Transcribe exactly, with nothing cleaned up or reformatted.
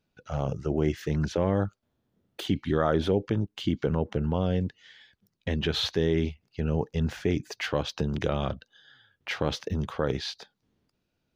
uh, the way things are. Keep your eyes open, keep an open mind, and just stay, you know, in faith. Trust in God, trust in Christ.